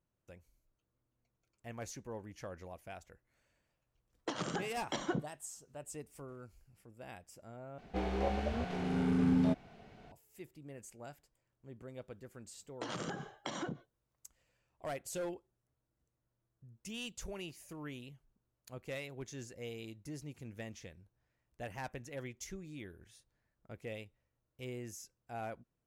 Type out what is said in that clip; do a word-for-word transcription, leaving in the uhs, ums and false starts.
thing. And my Super will recharge a lot faster. But yeah, that's that's it for for that. Uh, fifty minutes left. Let me bring up a different story. All right, so D twenty-three, okay, which is a Disney convention that happens every two years, okay, is uh,